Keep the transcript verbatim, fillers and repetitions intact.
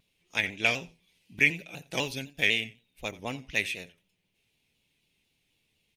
and love bring a thousand pain for one pleasure.